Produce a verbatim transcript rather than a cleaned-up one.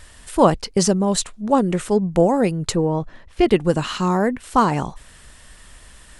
Foot is a most wonderful boring tool fitted with a hard file.